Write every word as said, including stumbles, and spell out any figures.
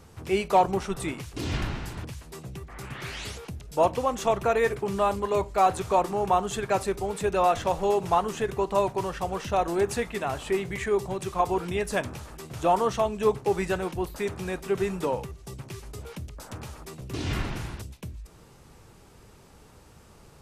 এই কর্মসূচি। বর্তমান সরকারের উন্নয়নমূলক কাজকর্ম মানুষের কাছে পৌঁছে দেওয়া সহ মানুষের কোথাও কোনো সমস্যা রয়েছে কিনা সেই বিষয়ে খোঁজ খবর নিয়েছেন জনসংযোগ অভিযানে উপস্থিত নেতৃবৃন্দ।